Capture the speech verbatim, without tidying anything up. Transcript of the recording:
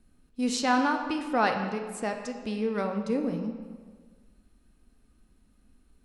You shall not be frightened except it be your own doing.